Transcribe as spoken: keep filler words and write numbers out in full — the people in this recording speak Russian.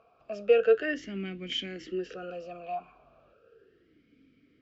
сбер какая самая большая смысла на земле